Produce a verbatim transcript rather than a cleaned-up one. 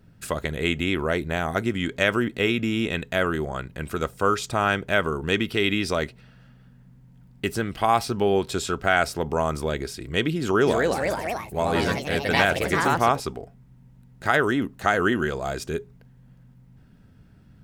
fucking A D right now. I'll give you every A D and everyone. And for the first time ever, maybe K D's like, it's impossible to surpass LeBron's legacy. Maybe he's realized, realized, realized, realized. while he's at, at the Nets. Like, it's impossible. Kyrie, Kyrie realized it.